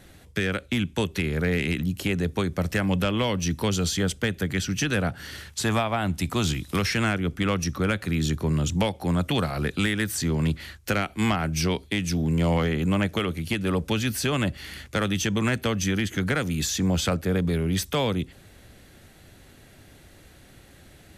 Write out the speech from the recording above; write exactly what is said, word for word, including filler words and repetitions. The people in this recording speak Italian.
per il potere e gli chiede poi, partiamo dall'oggi, cosa si aspetta che succederà se va avanti così. Lo scenario più logico è la crisi con sbocco naturale, le elezioni tra maggio e giugno, e non è quello che chiede l'opposizione, però dice Brunetta oggi il rischio è gravissimo, salterebbero i ristori,